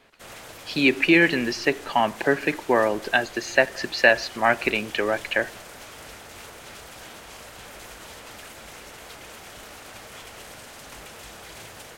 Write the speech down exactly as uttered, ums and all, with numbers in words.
He appeared in the sitcom "Perfect World" as the sex-obsessed marketing director.